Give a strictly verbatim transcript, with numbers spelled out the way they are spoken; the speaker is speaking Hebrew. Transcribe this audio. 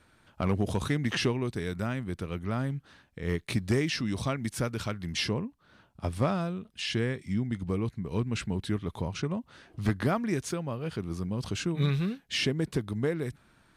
אנחנו מוכרחים לקשור לו את הידיים ואת הרגליים, כדי שהוא יוכל מצד אחד למשול, אבל שיהיו מגבלות מאוד משמעותיות לכוח שלו, וגם לייצר מערכת, וזה מאוד חשוב, שמתגמלת